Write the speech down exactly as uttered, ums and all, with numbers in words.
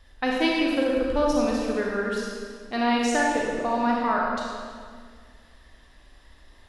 I thank you for the proposal, Mister Rivers, and I accept it with all my heart.